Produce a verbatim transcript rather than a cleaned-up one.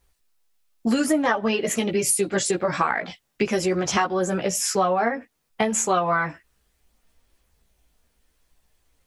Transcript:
losing that weight is going to be super, super hard because your metabolism is slower and slower